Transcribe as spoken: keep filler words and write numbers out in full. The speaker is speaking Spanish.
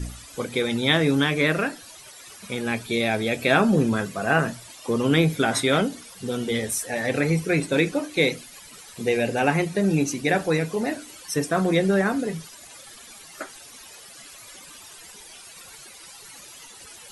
porque venía de una guerra en la que había quedado muy mal parada, con una inflación donde hay registros históricos que de verdad la gente ni siquiera podía comer, se estaba muriendo de hambre.